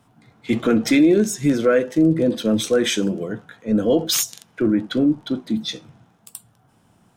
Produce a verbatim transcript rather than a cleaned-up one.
He continues his writing and translation work and hopes to return to teaching.